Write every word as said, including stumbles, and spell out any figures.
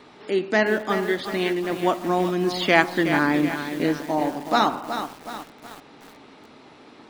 a better understanding of what Romans chapter nine is all about.